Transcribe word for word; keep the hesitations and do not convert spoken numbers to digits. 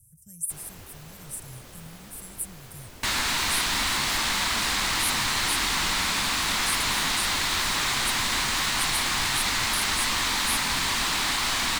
Replace the soap from Mother's Day in Home Foods Market.